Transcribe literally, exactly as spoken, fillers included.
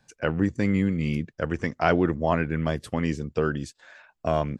everything you need, everything I would have wanted in my twenties and thirties. Um,